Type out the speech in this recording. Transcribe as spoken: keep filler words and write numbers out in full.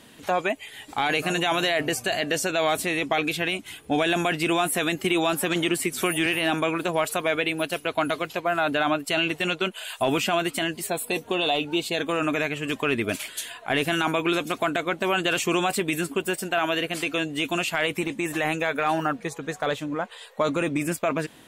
হবে। আর এখানে যে আমাদের অ্যাড্রেসটা অ্যাড্রেসটা দেওয়া আছে যে পালকি sari, mobile number zero one seven three one seven zero six four zero এই নাম্বারগুলোতে হোয়াটসঅ্যাপ অ্যাপের ইমোতে আপনারা কন্ট্যাক্ট করতে পারেন। আর যারা আমাদের চ্যানেলটিতে নতুন অবশ্যই আমাদের চ্যানেলটি সাবস্ক্রাইব করে লাইক দিয়ে শেয়ার করে অন্যকে দেখার সুযোগ করে দিবেন। আর এখানে নাম্বারগুলোতে আপনারা কন্ট্যাক্ট করতে পারেন। যারা শোরুম আছে বিজনেস করতে চাচ্ছেন তারা আমাদের এখান থেকে যে কোনো sari, three piece, lehenga, ground আর পিস টু পিস কালেকশনগুলো ক্রয় করে বিজনেস পারপাস